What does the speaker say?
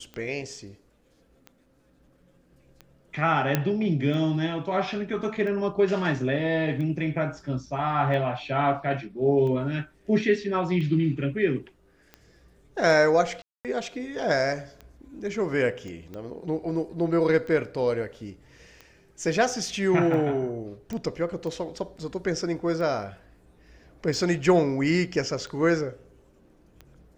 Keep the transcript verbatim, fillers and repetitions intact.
Suspense. Cara, é domingão, né? Eu tô achando que eu tô querendo uma coisa mais leve, um trem pra descansar, relaxar, ficar de boa, né? Puxa esse finalzinho de domingo tranquilo? É, eu acho que, acho que é. Deixa eu ver aqui, no, no, no meu repertório aqui. Você já assistiu... Puta, pior que eu tô só, só, só tô pensando em coisa... Pensando em John Wick, essas coisas.